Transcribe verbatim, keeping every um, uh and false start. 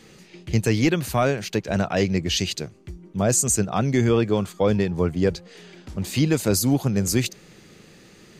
Hinter jedem Fall steckt eine eigene Geschichte. Meistens sind Angehörige und Freunde involviert und viele versuchen, den Süchtigen